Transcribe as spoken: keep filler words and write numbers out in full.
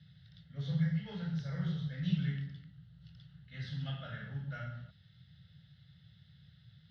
Los Objetivos del Desarrollo Sostenible, que es un mapa de ruta